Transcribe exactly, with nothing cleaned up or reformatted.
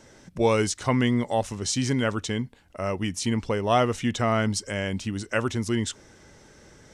was coming off of a season in Everton. Uh, we had seen him play live a few times, and he was Everton's leading scorer.